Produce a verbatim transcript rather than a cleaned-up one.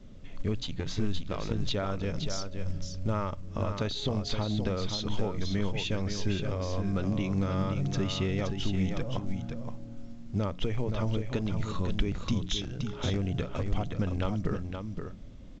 有几个是老人家这样子。那呃，在送餐的时候有没有像是呃门铃啊这些要注意的啊？那最后他会跟你核对地址，还有你的 apartment number。